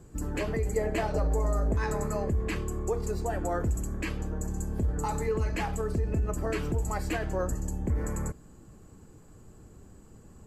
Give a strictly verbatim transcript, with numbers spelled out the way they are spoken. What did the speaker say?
Or maybe another word, I don't know. What's the slang word? I feel like that person in the purse with my sniper.